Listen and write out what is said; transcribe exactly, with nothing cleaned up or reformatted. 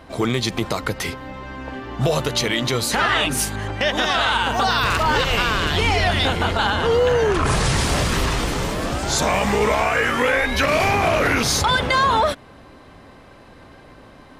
खोलने जितनी ताकत थी। बहुत अच्छे rangers. Thanks. Samurai rangers. Oh no!